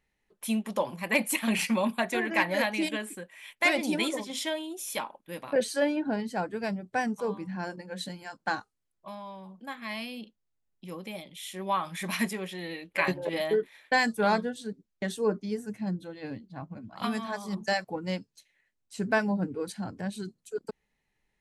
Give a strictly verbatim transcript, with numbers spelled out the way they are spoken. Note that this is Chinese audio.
听不懂他在讲什么吗？就是感觉他那个歌词，但是你的意思是声音小，对吧？对，声音很小，就感觉伴奏比他的那个声音要大。哦，那还有点失望是吧？就是感觉，但主要就是也是我第一次看周杰伦演唱会嘛，因为他之前在国内其实办过很多场，但是就都